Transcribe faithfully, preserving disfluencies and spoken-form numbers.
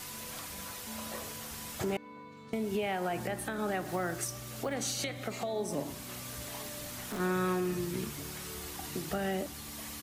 Man, yeah, like, that's not how that works. What a shit proposal. Um, but...